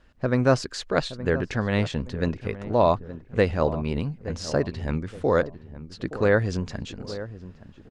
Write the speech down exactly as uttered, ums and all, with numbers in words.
Having thus expressed their determination to vindicate the law, they held a meeting and cited him before it to declare his intentions.